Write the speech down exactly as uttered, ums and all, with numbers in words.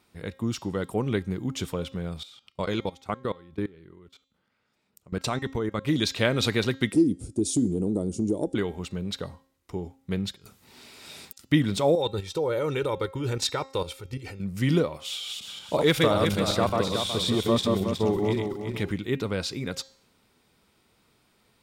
at Gud skulle være grundlæggende utilfreds med os, og alle vores tanker og idéer i øvrigt. Og med tanke på evangeliets kerne, så kan jeg slet ikke begribe det syn, jeg nogle gange synes, jeg oplever hos mennesker på mennesket. Bibelens overordnede historie er jo netop, at Gud han skabte os, fordi han ville os. Og efter at han skabte os, så siger første Mosebog i kapitel et og vers enogtredive,